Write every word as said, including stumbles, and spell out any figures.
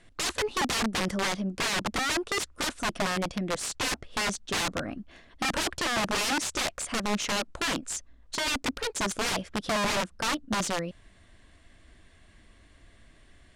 Often he begged them to let him go, but the monkeys gruffly commanded him to stop his jabbering, and poked him with long sticks having sharp points, so that the prince's life became one of great misery.